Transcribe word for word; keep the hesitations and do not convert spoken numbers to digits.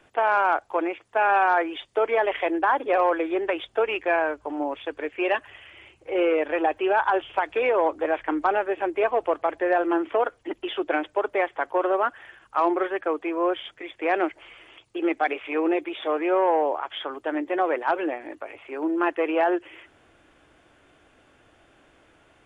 esta, con esta historia legendaria o leyenda histórica, como se prefiera, eh, relativa al saqueo de las campanas de Santiago por parte de Almanzor y su transporte hasta Córdoba a hombros de cautivos cristianos. Y me pareció un episodio absolutamente novelable, me pareció un material